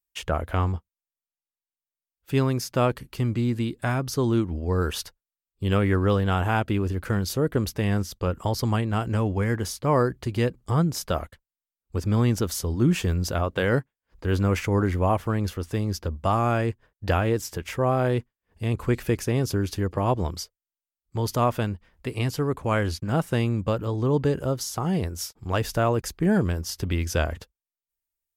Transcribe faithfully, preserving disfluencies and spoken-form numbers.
dot com. Feeling stuck can be the absolute worst. You know you're really not happy with your current circumstance, but also might not know where to start to get unstuck. With millions of solutions out there, there's no shortage of offerings for things to buy, diets to try, and quick fix answers to your problems. Most often, the answer requires nothing but a little bit of science, lifestyle experiments to be exact.